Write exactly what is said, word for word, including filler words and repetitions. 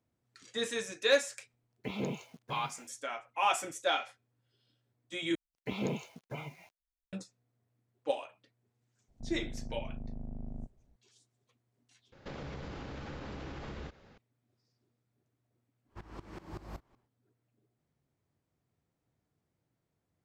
This is a disc. Awesome stuff. Awesome stuff. Do you Bond? James Bond.